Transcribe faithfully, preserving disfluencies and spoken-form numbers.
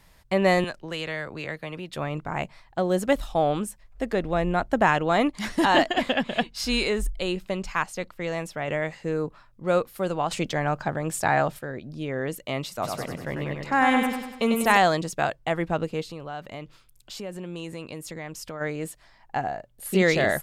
And then later we are going to be joined by Elizabeth Holmes, the good one, not the bad one. Uh, she is a fantastic freelance writer who wrote for the Wall Street Journal covering style for years. And she's also, also written for New York, York Times, Times in style and just about every publication you love. And she has an amazing Instagram stories uh, series feature.